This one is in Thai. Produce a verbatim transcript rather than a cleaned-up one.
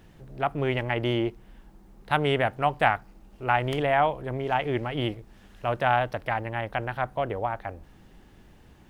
รับมือยังไงดีถ้ามีแบบนอกจากรายนี้แล้วยังมีรายอื่นมาอีกเราจะจัดการยังไงกันนะครับก็เดี๋ยวว่ากัน